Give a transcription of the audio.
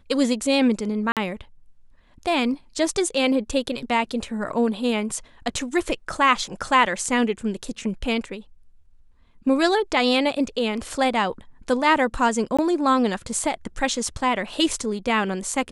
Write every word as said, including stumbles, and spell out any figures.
It was examined and admired. Then, just as Anne had taken it back into her own hands, a terrific clash and clatter sounded from the kitchen pantry. Marilla, Diana, and Anne fled out, the latter pausing only long enough to set the precious platter hastily down on the second